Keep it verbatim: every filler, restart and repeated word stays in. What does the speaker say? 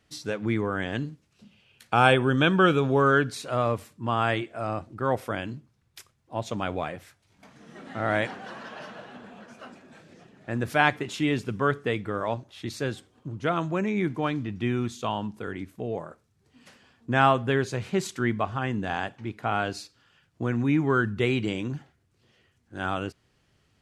that we were in, I remember the words of my uh, girlfriend, also my wife, all right, and the fact that she is the birthday girl. She says, John, when are you going to do Psalm thirty-four? Now, there's a history behind that, because when we were dating, now this